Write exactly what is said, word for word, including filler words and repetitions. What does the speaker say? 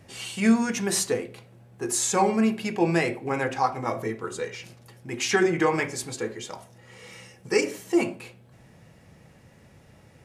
Huge mistake that so many people make when they're talking about vaporization. Make sure that you don't make this mistake yourself. They think